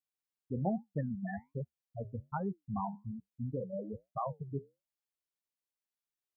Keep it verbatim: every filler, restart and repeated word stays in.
The Mount Saint-Marc has the highest mountain in the area south of the city.